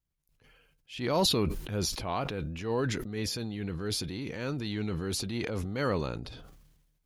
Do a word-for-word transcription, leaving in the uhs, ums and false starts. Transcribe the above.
She also has taught at George Mason University and the University of Maryland.